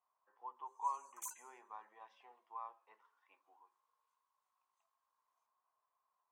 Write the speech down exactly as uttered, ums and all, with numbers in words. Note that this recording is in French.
Les protocoles de bioévaluation doivent être rigoureux.